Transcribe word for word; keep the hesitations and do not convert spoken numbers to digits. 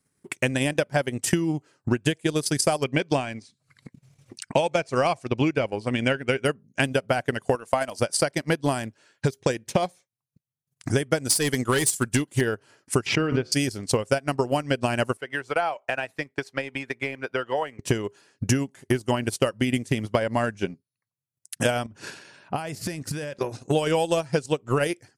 and they end up having two ridiculously solid midlines, all bets are off for the Blue Devils. I mean, they're they they end up back in the quarterfinals. That second midline has played tough. They've been the saving grace for Duke here for sure this season. So if that number one midline ever figures it out, and I think this may be the game that they're going to, Duke is going to start beating teams by a margin. Um, I think that Loyola has looked great.